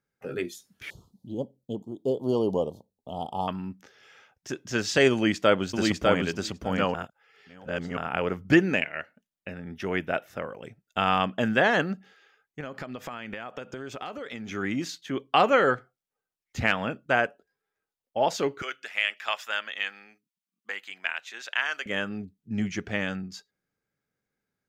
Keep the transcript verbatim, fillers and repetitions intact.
at least. Yep, it it really would have. Uh, um, to to say the least, I was the least I was disappointed that, that you know, I would have been there and enjoyed that thoroughly. Um, and then, you know, come to find out that there's other injuries to other talent that also could handcuff them in making matches. And again, New Japan's